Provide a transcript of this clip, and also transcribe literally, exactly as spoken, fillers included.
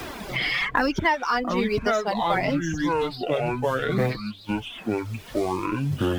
And we can have Andrew read this one for us.